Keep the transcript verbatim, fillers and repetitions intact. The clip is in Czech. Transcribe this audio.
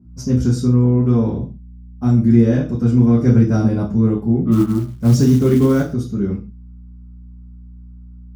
vlastně přesunul do Anglie, potažmo Velké Británie na půl roku. Mm-hmm. Tam se ti to líbilo jak to studium?